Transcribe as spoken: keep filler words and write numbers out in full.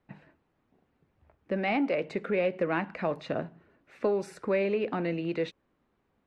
The mandate to create the right culture falls squarely on a leadership